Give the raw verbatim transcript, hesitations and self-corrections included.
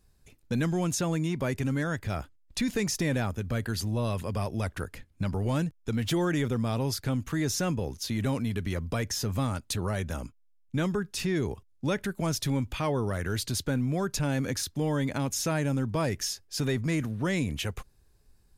the number one selling e-bike in America. Two things stand out that bikers love about Lectric. Number one, the majority of their models come pre-assembled, so you don't need to be a bike savant to ride them. Number two, Lectric wants to empower riders to spend more time exploring outside on their bikes, so they've made range a